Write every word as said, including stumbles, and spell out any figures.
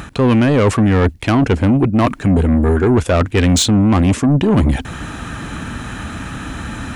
Tolomeo, from your account of him, would not commit a murder without getting some money from doing it.